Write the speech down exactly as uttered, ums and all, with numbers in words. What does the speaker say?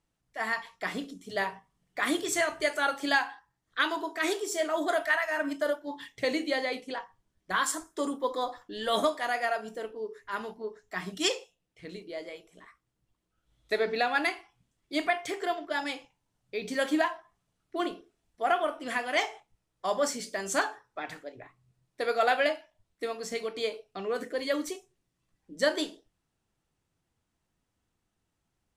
ताहा काहे की थिला काहे की से अत्याचार थिला आमको काहे की से लौहर कारागार भीतर को ठेली दिया जाइथिला दासत्व रूपक लौह कारागार भीतर को आमको काहे की ठेली दिया जाइथिला। तेबे पिला माने ये पाठ्यक्रम को आमे एठी रखिबा पुणी परवर्ती भाग रे अवशिष्टांश पाठ करिबा। तेबे गला बेले तुमको से गोटे अनुरोध करि जाउची जदि